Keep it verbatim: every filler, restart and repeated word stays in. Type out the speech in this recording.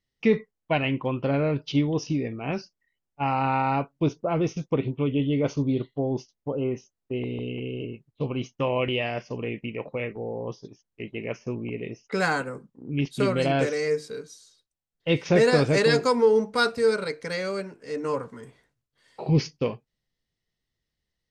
que para encontrar archivos y demás, ah, pues a veces, por ejemplo, yo llego a subir posts este, sobre historias, sobre videojuegos, este, llegué a subir este, Claro, mis sobre primeras... intereses. Exacto, o Era, sea, era como como un patio de recreo en- enorme. justo.